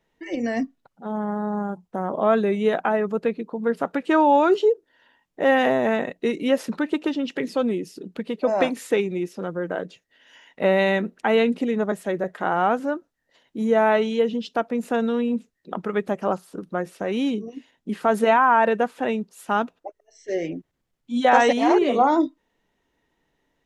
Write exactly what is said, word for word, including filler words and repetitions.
Aí, né? Ah, tá. Olha, e aí eu vou ter que conversar, porque hoje, é, e, e assim, por que que a gente pensou nisso? Por que que eu Ah, pensei nisso, na verdade? É, aí a inquilina vai sair da casa, e aí a gente está pensando em aproveitar que ela s- vai sair hum, e fazer a área da frente, sabe? sei. E Tá sem área aí, lá?